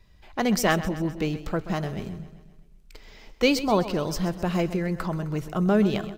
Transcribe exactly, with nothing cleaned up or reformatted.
An example would be propanamine. These molecules have behaviour in common with ammonia.